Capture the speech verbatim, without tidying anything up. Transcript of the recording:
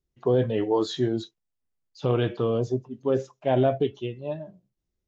tipo de negocios, sobre todo ese tipo de escala pequeña,